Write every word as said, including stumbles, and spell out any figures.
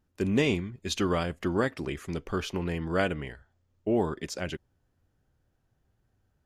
The name is derived directly from the personal name Radomir, or its adjective.